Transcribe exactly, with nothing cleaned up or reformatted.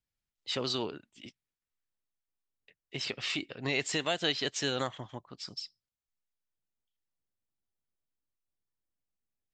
Ich habe so, ich, ich viel, nee, erzähl weiter, ich erzähle danach noch mal kurz was.